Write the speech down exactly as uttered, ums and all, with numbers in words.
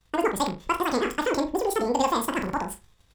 I was not mistaken, but as I came out, I found him miserably studying the bill of fare stuck up on the bottles.